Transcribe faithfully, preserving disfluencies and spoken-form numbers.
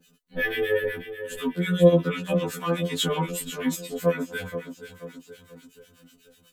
Ε, στο οποίο τέλος πάντων φάνηκε σε όλους τους μισθούς που φαίνεται.